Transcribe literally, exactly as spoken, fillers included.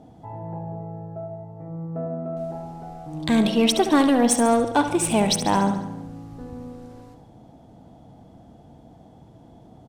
And here's the final result of this hairstyle.